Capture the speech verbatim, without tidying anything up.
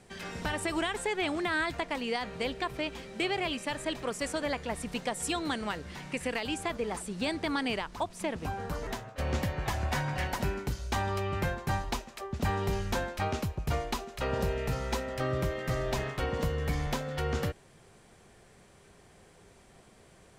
Para asegurarse de una alta calidad del café, debe realizarse el proceso de la clasificación manual, que se realiza de la siguiente manera. Observen.